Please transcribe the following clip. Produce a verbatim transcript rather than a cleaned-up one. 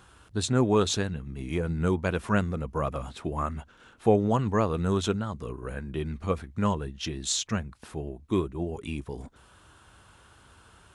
There's no worse enemy and no better friend than a brother, Tuan, for one brother knows another, and in perfect knowledge is strength for good or evil.